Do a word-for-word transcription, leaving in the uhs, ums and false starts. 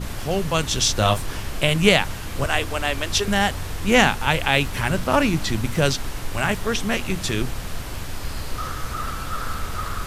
whole bunch of stuff. And yeah, when I when I mentioned that, yeah, I, I kind of thought of you two, because when I first met you two,